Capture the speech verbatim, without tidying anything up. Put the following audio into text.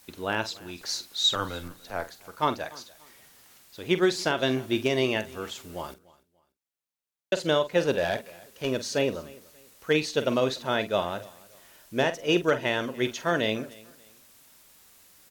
last week's sermon text for context. So Hebrews seven, beginning at verse one. This Melchizedek, king of Salem, priest of the Most High God, met Abraham returning